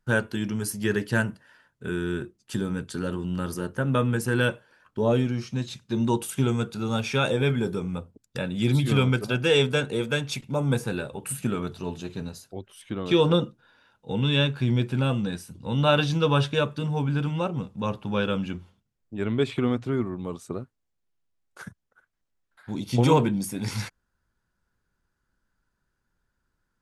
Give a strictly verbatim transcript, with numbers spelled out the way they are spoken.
hayatta yürümesi gereken e, kilometreler bunlar zaten. Ben mesela doğa yürüyüşüne çıktığımda otuz kilometreden aşağı eve bile dönmem. Yani otuz yirmi kilometre mi? kilometrede evden evden çıkmam mesela. otuz kilometre olacak en az. otuz Ki kilometre. onun onun yani kıymetini anlayasın. Onun haricinde başka yaptığın hobilerin var mı Bartu Bayramcığım? yirmi beş kilometre yürürüm ara sıra. Bu ikinci Onu hobin mi senin?